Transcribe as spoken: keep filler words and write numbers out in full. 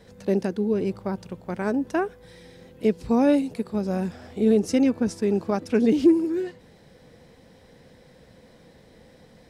trentadue e quattro quaranta. E poi che cosa? Io insegno questo in quattro lingue.